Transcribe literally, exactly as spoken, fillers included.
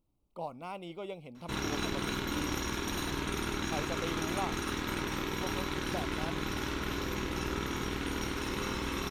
ก่อนหน้านี้ก็ยังเห็นทำตัวปกติใครจะไปรู้ล่ะพวกเขาคิดแบบนั้น